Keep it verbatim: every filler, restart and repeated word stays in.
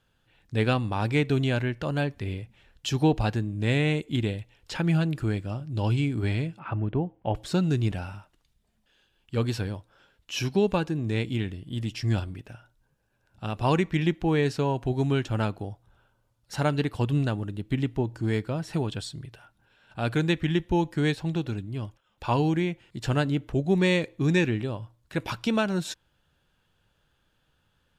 내가 마게도니아를 떠날 때에 주고받은 내 일에 참여한 교회가 너희 외에 아무도 없었느니라. 여기서요, 주고받은 내 일, 일이 중요합니다. 아, 바울이 빌립보에서 복음을 전하고 사람들이 거듭남으로 이제 빌립보 교회가 세워졌습니다. 아, 그런데 빌립보 교회 성도들은요, 바울이 전한 이 복음의 은혜를요, 그냥 받기만 하는 수...